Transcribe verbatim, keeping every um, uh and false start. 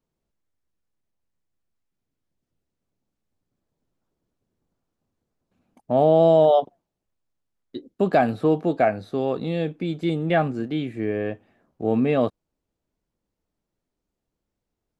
哦，不敢说，不敢说，因为毕竟量子力学我没有